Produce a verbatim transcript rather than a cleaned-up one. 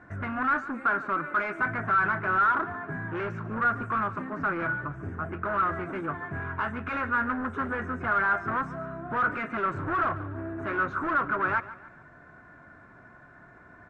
Tengo una super sorpresa que se van a quedar, les juro, así con los ojos abiertos, así como los hice yo. Así que les mando muchos besos y abrazos, porque se los juro, se los juro que voy a...